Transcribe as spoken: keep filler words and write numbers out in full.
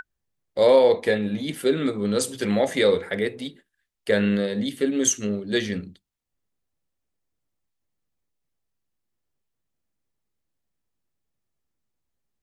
اه كان ليه فيلم بمناسبة المافيا والحاجات دي، كان ليه فيلم اسمه ليجند.